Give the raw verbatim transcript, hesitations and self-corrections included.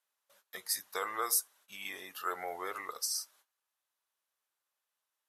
excitarlas y removerlas.